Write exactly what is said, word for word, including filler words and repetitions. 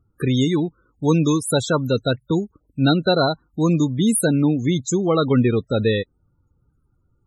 ಕ್ರಿಯೆಯು ಒಂದು ಸಶಬ್ದ ತಟ್ಟು, ನಂತರ ಒಂದು ಬೀಸನ್ನು ವೀಚು ಒಳಗೊಂಡಿರುತ್ತದೆ.